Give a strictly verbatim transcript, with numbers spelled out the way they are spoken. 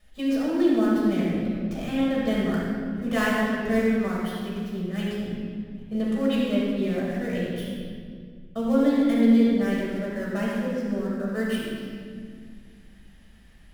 He was only once married to Anne of Denmark, who died on the third of March, sixteen nineteen, in the forty-fifth year of her age, a woman eminent neither for her vices nor her virtues.